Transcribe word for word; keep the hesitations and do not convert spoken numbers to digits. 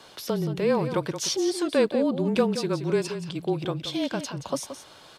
없었는데요. 이렇게 침수되고 농경지가 물에 잠기고 이런 피해가 참 컸었어요.